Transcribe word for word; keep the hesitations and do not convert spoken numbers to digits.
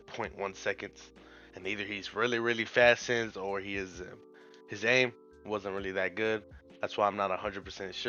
zero point one seconds, and either he's really really fast since or he is um, his aim wasn't really that good. That's why I'm not one hundred percent sure.